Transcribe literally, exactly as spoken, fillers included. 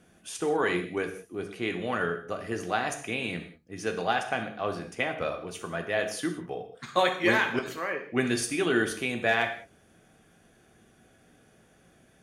story with with Cade Warner. The, his last game, he said, the last time I was in Tampa was for my dad's Super Bowl. Oh yeah, when, that's when, right. When the Steelers came back